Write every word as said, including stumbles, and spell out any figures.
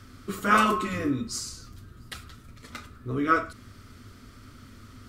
Falcons. Then we got